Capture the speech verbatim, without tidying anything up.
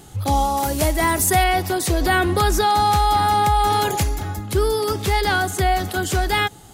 پای درس تو شدم بزرگ، تو کلاس تو شدم